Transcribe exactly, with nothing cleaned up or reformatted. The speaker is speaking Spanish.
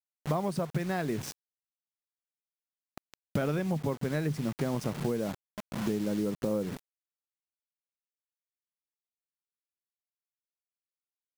Vamos a penales. Perdemos por penales y nos quedamos afuera de la Libertadores.